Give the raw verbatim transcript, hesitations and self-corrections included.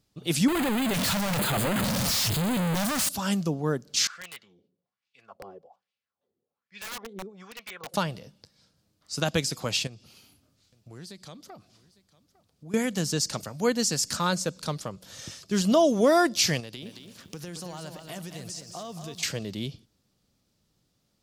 If you were to read it cover to cover, you would never find the word Trinity in the Bible. You'd never, you, you wouldn't be able to find it. So that begs the question, where does it come from? Where does this come from? Where does this concept come from? There's no word Trinity, but there's a lot of evidence of the Trinity